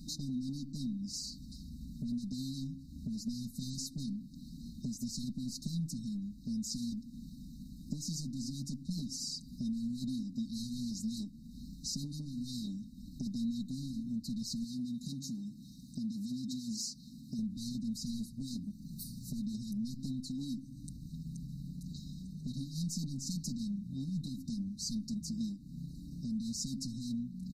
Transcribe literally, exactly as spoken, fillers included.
On many things. When the day was now fast spent, his disciples came to him and said, This is a deserted place, and already the hour is late. Send them away, that they may go into the surrounding country and the villages and buy themselves bread, for they have nothing to eat. But he answered and said to them, You give them something to eat. And they said to him,